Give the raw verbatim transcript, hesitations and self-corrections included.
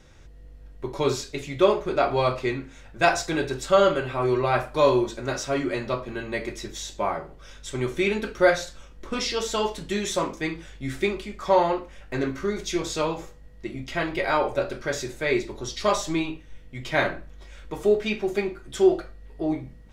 Because if you don't put that work in, that's going to determine how your life goes, and that's how you end up in a negative spiral. So when you're feeling depressed, push yourself to do something you think you can't, and then prove to yourself that you can get out of that depressive phase, because trust me, you can. Before people think, talk, or